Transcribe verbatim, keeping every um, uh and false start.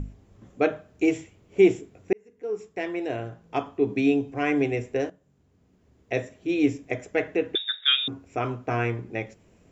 But is his physical stamina up to being Prime Minister, as he is expected to sometime next?